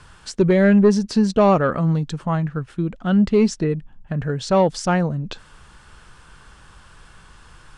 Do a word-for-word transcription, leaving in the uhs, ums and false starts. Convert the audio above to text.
The Baron visits his daughter only to find her food untasted and herself silent.